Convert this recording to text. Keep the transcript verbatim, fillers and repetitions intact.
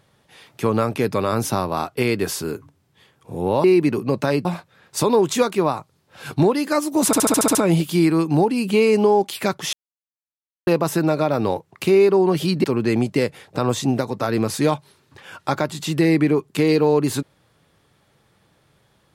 今日のアンケートのアンサーは A です。おゲイビルのタイトル、その内訳は森和子さん率いる森芸能企画書ればせながらの敬老の日でで見て楽しんだことありますよ。赤乳デービル敬老リス